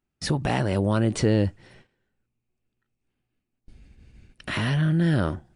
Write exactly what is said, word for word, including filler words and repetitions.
so badly. I wanted to, I don't know.